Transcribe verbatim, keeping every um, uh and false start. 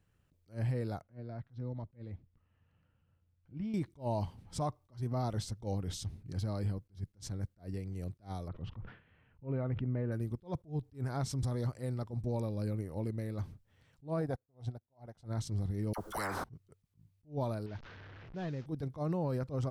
heillä, heillä ehkä se oma peli liikaa sakkasi väärissä kohdissa, ja se aiheutti sitten sen, että tämä jengi on täällä, koska oli ainakin meillä, niin kuin tuolla puhuttiin S M-sarjan ennakon puolella jo, niin oli meillä laitettuna sinne kahdeksan S M-sarjan joukkueen puolelle. Näin ei kuitenkaan ole, ja toisaalta